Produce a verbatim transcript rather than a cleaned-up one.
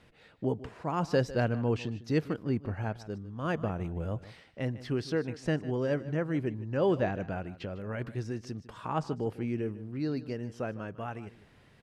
will process that emotion differently perhaps than my body will, and to a certain extent we'll ever, never even know that about each other, right? Because it's impossible for you to really get inside my body